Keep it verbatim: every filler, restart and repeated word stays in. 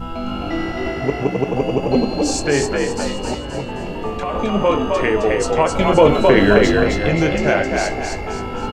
Stay, stay, stay. Talking about tables, talking about figures in the text.